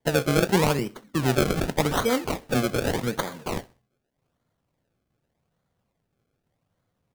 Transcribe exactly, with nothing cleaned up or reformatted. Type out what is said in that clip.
ada tugas lari, itu dari kepolisian dan juga dari mereka.